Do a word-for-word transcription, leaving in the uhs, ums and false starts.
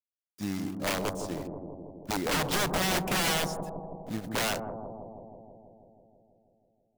the, uh, let's see, the Outro Podcast. You've got